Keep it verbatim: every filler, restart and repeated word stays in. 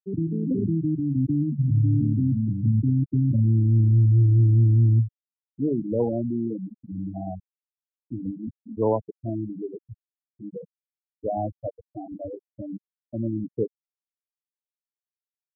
Really low on me, and, and uh, you know, you can go off the tone and get it to the jazz type of sound that it's and, and then you put